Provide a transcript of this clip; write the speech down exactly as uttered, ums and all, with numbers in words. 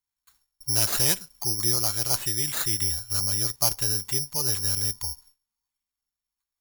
Nasser cubrió la guerra civil siria la mayor parte del tiempo desde Alepo.